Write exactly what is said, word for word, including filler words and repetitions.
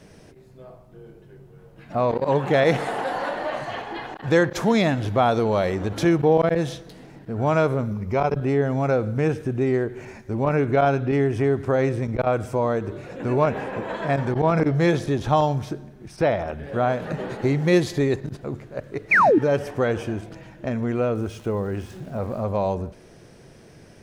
He's not doing too well. Oh, okay. They're twins, by the way, the two boys. One of them got a deer and one of them missed a deer. The one who got a deer is here praising God for it. The one, and the one who missed is home sad, right? He missed it. Okay, that's precious, and we love the stories of, of all the